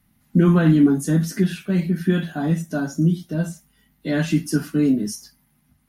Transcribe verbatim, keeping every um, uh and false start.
Nur weil jemand Selbstgespräche führt, heißt das nicht, dass er schizophren ist.